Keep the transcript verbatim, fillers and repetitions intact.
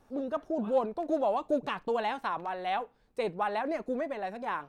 มึงก็พูดวนก็กูบอกว่ากูกักตัวแล้วสามวันแล้วเจ็ดวันแล้วเนี่ยกูไม่เป็นอะไรสักอย่าง